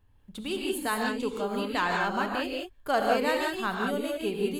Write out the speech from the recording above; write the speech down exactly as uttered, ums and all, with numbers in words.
વ્યાજબી હિસ્સાની ચૂકવણી ટાળવા માટે કરવેરાની ખામીઓને કેવી